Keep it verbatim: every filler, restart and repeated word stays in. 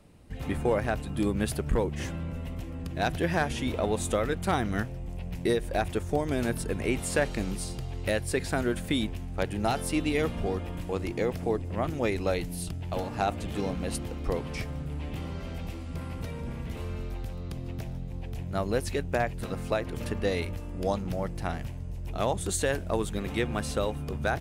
before I have to do a missed approach. After Hashi, I will start a timer. If after four minutes and eight seconds at six hundred feet, if I do not see the airport or the airport runway lights, I will have to do a missed approach. Now let's get back to the flight of today one more time. I also said I was going to give myself a vacuum